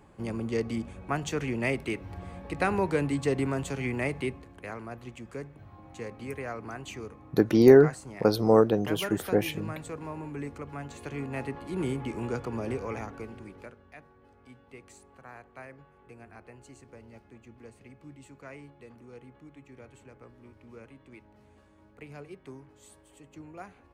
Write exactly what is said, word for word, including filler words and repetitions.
yang menjadi Manchester United. Kita mau ganti jadi Manchester United, Real Madrid juga jadi Real Mansur. The beer was more than just refreshing. Mansur mau membeli klub Manchester United ini diunggah kembali oleh akun Twitter at idextratime dengan atensi sebanyak tujuh belas ribu disukai dan dua ribu tujuh ratus delapan puluh dua retweet. Perihal itu, sejumlah